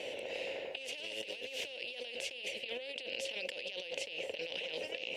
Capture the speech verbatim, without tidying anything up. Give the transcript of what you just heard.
is healthy. When you've got yellow teeth, if your rodents haven't got yellow teeth, they're not healthy.